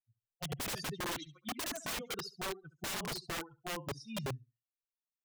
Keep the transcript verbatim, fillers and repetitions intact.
a different situation, but you get a feel for the sport, the flow of the sport, the flow of the season.